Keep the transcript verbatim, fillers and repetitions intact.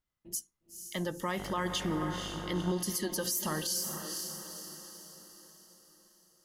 and a bright large moon, and multitudes of stars.